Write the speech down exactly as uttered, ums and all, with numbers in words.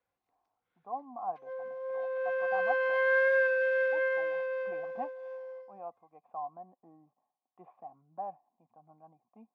De arbetar med språk fast på ett annat sätt. Och så blev det. Och jag tog examen i december nittonhundranittio.